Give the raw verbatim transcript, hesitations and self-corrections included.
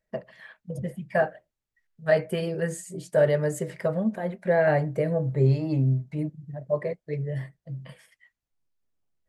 Você fica, vai ter essa história, mas você fica à vontade para interromper e perguntar qualquer coisa.